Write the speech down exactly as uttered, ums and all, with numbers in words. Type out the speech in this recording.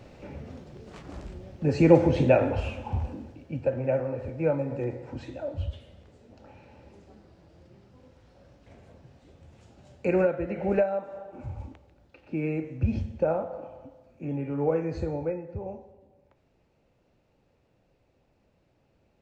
decidieron fusilarlos y terminaron efectivamente fusilados. Era una película que, vista en el Uruguay de ese momento,